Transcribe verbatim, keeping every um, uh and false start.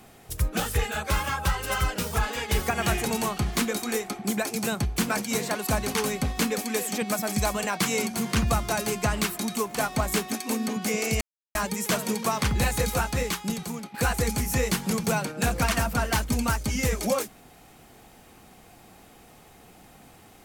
Lancez dans carnaval là, nous parlons de carnaval c'est moment, nous défouler, ni black ni blanc, tout maquillé, chalos ka décoré, nous défouler sous chute masse du gabon à pied, nous coupe pas les gars ni couteau ka croiser tout le monde nous gagne. À distance nous pas laisser frapper, ni pour craser briser, nous bral dans carnaval là tout maquillé, ouais.